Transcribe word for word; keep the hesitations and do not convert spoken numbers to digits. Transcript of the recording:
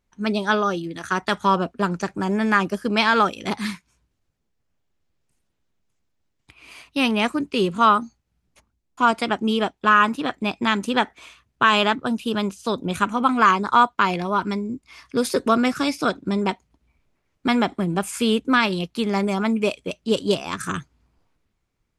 มันยังอร่อยอยู่นะคะแต่พอแบบหลังจากนั้นนานๆก็คือไม่อร่อยแล้วอย่างเนี้ยคุณตีพอพอจะแบบมีแบบร้านที่แบบแนะนำที่แบบไปแล้วบางทีมันสดไหมคะเพราะบางร้านนะอ้อไปแล้วอ่ะมันรู้สึกว่าไม่ค่อยสดมันแบบมันแบบเหมือนแบบฟรีซใหม่อย่างเงี้ยกินแล้วเนื้อมันแหวะแหวะแหยะแหยะอะค่ะ